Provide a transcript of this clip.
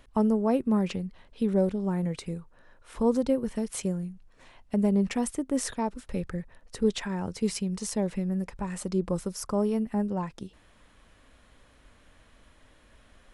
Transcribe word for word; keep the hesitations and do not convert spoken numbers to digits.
On the white margin, he wrote a line or two, folded it without sealing, and then entrusted this scrap of paper to a child who seemed to serve him in the capacity both of scullion and lackey.